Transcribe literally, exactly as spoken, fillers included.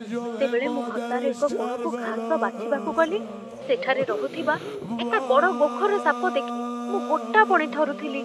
ଯେତେବେଳେ ମୁଁ ହତାରେ ଏକ ବଣକୁ ଘାସ ବାଛିବାକୁ ଗଲି, ସେଠାରେ ରହୁଥିବା ଏକ ବଡ଼ ଗୋଖର ସାପ ଦେଖି ମୁଁ ଗୋଟା ପଣି ଥରୁଥିଲି।